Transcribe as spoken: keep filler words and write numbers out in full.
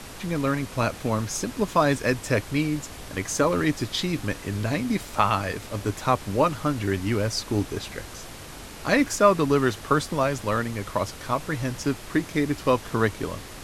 Teaching and learning platform simplifies EdTech needs and accelerates achievement in ninety-five of the top one hundred U S school districts. I Excel delivers personalized learning across a comprehensive pre-K through twelve curriculum,